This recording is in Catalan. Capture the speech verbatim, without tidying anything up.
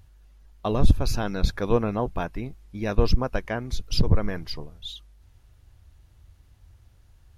A les façanes que donen al pati hi ha dos matacans sobre mènsules.